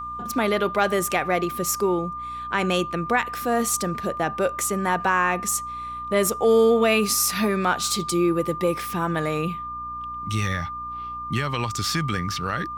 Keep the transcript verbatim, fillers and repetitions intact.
helped my little brothers get ready for school. I made them breakfast and put their books in their bags. There's always so much to do with a big family. Yeah. You have a lot of siblings, right?